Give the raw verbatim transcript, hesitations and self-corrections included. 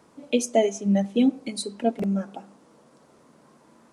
esta designación en sus propios mapas.